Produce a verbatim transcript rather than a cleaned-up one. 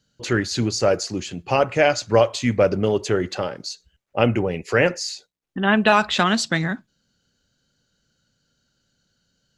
Military Suicide Solution podcast brought to you by the Military Times. I'm Dwayne France. And I'm Doc Shauna Springer.